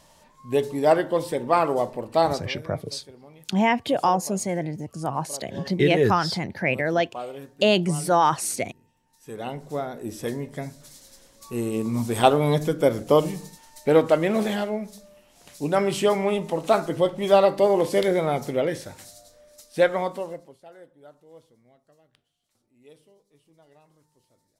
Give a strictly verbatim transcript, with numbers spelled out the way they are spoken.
de cuidar y conservar o aportar. I should preface. I have to also say that it's exhausting to be it a is. content creator, like exhausting. Serancua y Sénica eh, nos dejaron en este territorio, pero también nos dejaron una misión muy importante, fue cuidar a todos los seres de la naturaleza. Ser nosotros responsables de cuidar todo eso, no acabarnos. Y eso es una gran responsabilidad.